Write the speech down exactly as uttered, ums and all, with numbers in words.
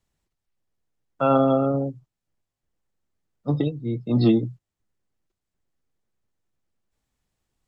Ah, entendi, entendi.